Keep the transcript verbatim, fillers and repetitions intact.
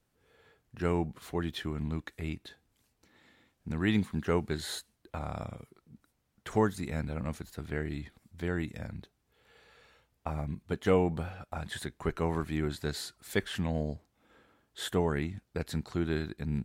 Job forty-two and Luke eight. And the reading from Job is uh, towards the end. I don't know if it's the very, very end. Um, but Job, uh, just a quick overview, is this fictional story that's included in